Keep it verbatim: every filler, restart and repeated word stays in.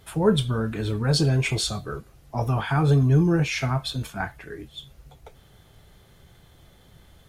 Fordsburg is a residential suburb, although housing numerous shops and factories.